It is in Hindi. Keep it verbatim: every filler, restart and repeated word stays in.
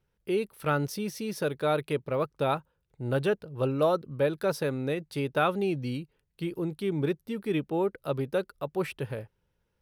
एक फ़्रांसीसी सरकार के प्रवक्ता, नजत वल्लौद बेल्कासेम ने चेतावनी दी कि उनकी मृत्यु की रिपोर्ट अभी तक अपुष्ट है।